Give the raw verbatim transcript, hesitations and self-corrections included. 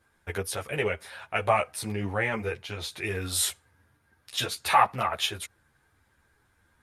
that good stuff. Anyway, I bought some new RAM that just is just top notch. It's